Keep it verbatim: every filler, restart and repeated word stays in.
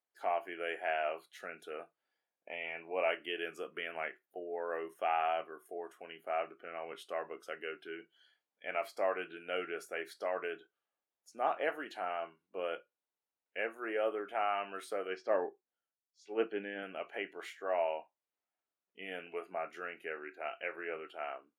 coffee they have, Trenta, and what I get ends up being like four oh five or four twenty-five, depending on which Starbucks I go to. And I've started to notice they've started, it's not every time, but every other time or so, they start slipping in a paper straw in with my drink every time, every other time.